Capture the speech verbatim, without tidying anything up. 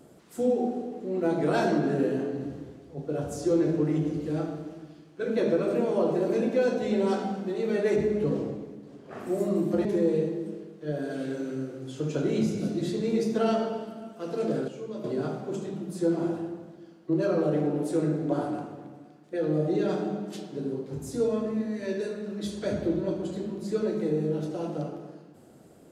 Fu una grande operazione politica perché per la prima volta in America Latina veniva eletto un prete eh, socialista di sinistra attraverso la via costituzionale. Non era la rivoluzione cubana, era la via delle votazioni e del rispetto di una Costituzione che era stata